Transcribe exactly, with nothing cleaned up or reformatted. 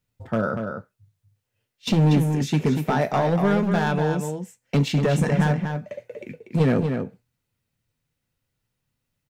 her. She needs. She, she can she fight can all of her own battles, battles, and she and doesn't, she doesn't have, have, you know, you know,